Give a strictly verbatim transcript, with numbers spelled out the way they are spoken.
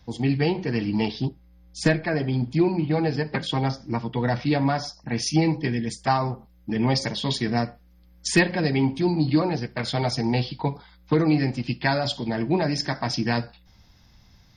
dos mil veinte del INEGI, cerca de veintiún millones de personas, la fotografía más reciente del estado de nuestra sociedad, cerca de veintiún millones de personas en México fueron identificadas con alguna discapacidad